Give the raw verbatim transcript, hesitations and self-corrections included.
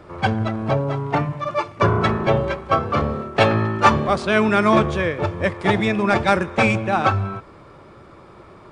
Pasé una noche escribiendo una cartita